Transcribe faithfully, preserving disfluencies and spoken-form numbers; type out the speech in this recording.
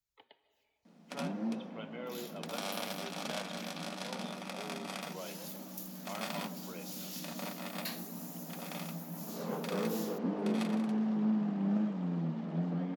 Pratt is primarily a left-handed batsman, also bowls right, arm-off break.